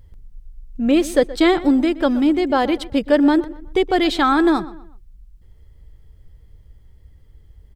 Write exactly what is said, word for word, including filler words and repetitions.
में सच्चैं उं'दे कम्में दे बारे च फिकरमंद ते परेशान आं।